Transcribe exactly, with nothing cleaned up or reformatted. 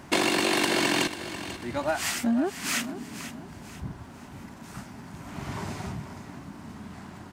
Đi Kakak. Uh-huh.